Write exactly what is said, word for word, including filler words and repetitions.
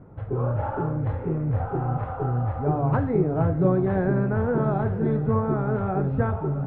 يا علي غزوينا أزلي توشق